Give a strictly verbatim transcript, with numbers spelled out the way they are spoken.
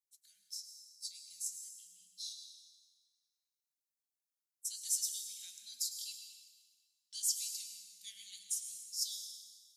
cards. So you can see the image. So this is what we have, not to keep this video very lengthy. So